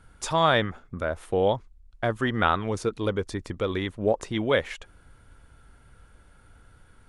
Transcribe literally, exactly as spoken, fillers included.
time, therefore, every man was at liberty to believe what he wished.